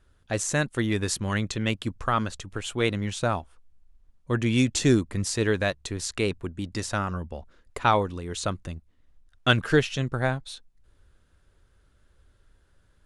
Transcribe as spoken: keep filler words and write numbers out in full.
I sent for you this morning to make you promise to persuade him yourself. Or do you too consider that to escape would be dishonorable, cowardly, or something unchristian, perhaps?"